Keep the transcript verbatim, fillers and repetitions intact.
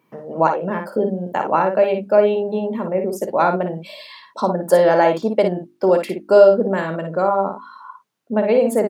ไวมากขึ้นแต่ว่าก็ก็ยิ่งทำให้รู้สึกว่ามันพอมันเจออะไรที่เป็นตัวทริกเกอร์ขึ้นมามันก็มันก็ยังเซน